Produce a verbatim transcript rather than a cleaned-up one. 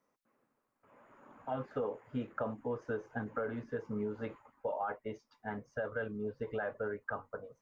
Also, he composes and produces music for artists and several music library companies.